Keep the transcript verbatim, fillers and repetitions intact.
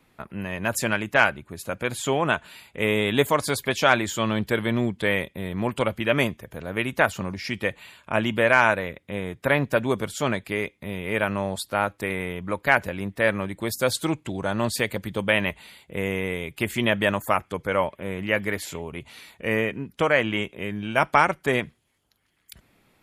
nazionalità di questa persona. Eh, le forze speciali sono intervenute eh, molto rapidamente, per la verità sono riuscite a liberare eh, trentadue persone che eh, erano state bloccate all'interno di questa struttura. Non si è capito bene eh, che fine abbiano fatto però eh, gli aggressori. Eh, Torelli, eh, la parte